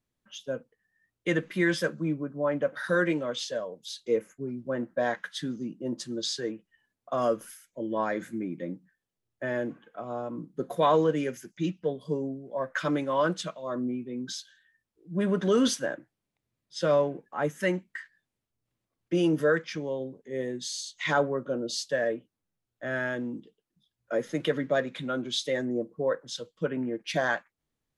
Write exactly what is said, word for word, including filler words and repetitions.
that it appears that we would wind up hurting ourselves if we went back to the intimacy of a live meeting. And um, the quality of the people who are coming on to our meetings, we would lose them. So I think being virtual is how we're going to stay. And I think everybody can understand the importance of putting your chat